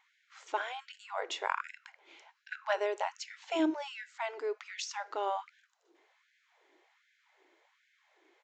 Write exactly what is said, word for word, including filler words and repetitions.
find your tribe, whether that's your family, your friend group, your circle.